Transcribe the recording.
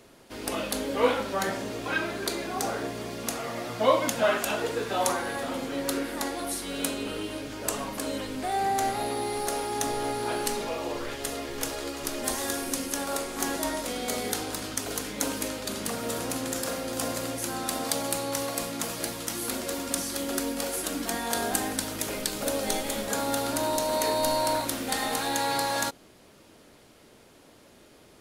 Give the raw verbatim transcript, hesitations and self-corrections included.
What? COVID price. Why am I putting a dollar? COVID price. I think it's a dollar every time.